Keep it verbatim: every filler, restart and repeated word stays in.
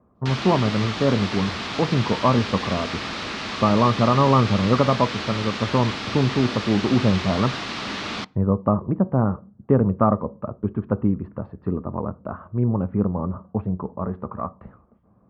on Suomeen tämmöinen termi kuin osinkoaristokraatit. Tai lanseerana on lanseerana. Joka tapauksessa niin totta, se on sun suusta kuultu usein täällä. Niin totta, mitä tää termi tarkoittaa? Pystyykö sitä tiivistämään sit sillä tavalla, että millainen firma on osinkoaristokraatti?